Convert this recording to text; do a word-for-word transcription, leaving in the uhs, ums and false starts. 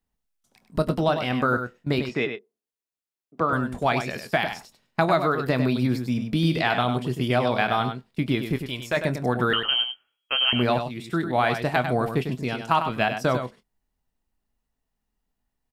but the blood amber makes it burn twice as fast. However, then we use the bead add-on, which is the yellow add-on, to give fifteen seconds more duration. And we also use Streetwise to have more efficiency on top of that. So